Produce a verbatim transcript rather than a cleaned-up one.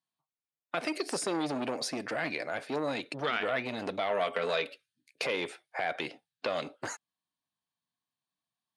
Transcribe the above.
I think it's the same reason we don't see a dragon. I feel like right. the dragon and the Balrog are like, cave, happy, done.